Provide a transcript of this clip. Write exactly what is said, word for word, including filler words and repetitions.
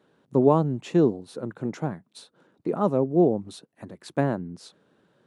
The one chills and contracts, the other warms and expands.